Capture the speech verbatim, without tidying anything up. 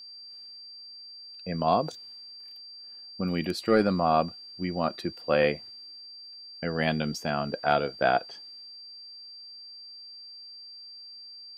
a mob. When we destroy the mob, we want to play a random sound out of that